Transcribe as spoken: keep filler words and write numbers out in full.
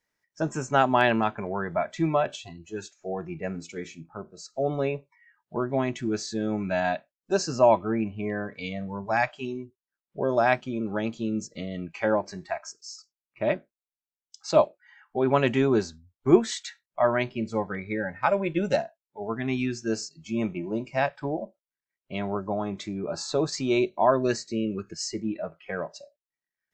Since it's not mine, I'm not going to worry about too much, and just for the demonstration purpose only, we're going to assume that this is all green here, and we're lacking, we're lacking rankings in Carrollton, Texas. Okay, so what we want to do is boost our rankings over here, and how do we do that? Well, we're going to use this G M B link hat tool, and we're going to associate our listing with the city of Carrollton.